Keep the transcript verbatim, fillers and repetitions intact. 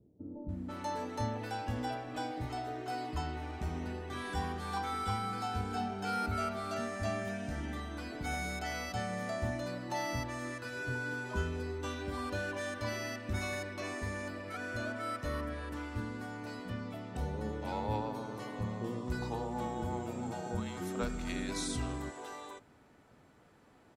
Oh, como enfraqueço